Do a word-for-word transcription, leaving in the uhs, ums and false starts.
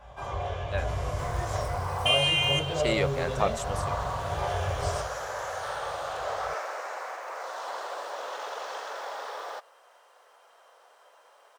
Evet. Şeyi yok yani, tartışması yok.